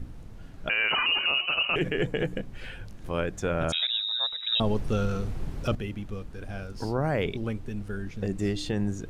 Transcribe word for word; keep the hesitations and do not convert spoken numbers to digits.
But uh, with the a baby book that has right LinkedIn versions, editions,